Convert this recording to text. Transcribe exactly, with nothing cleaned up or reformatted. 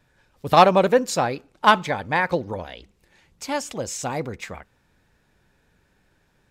With Automotive Insight, I'm John McElroy. Tesla's Cybertruck